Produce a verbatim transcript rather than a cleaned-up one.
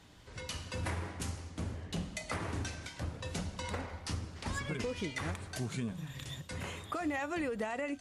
Kuhinja. Kuhinja. Ko ne voli udarati